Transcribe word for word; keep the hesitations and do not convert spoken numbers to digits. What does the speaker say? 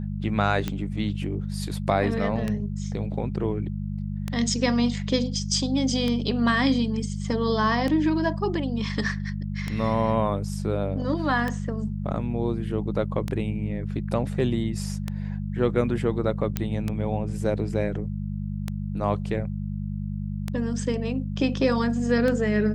de imagem, de vídeo, se os É pais não verdade. têm um controle. Antigamente, o que a gente tinha de imagem nesse celular era o jogo da cobrinha, Nossa, no máximo. famoso jogo da cobrinha. Eu fui tão feliz jogando o jogo da cobrinha no meu onze zero zero Nokia. Eu não sei nem o que que é onze zero zero.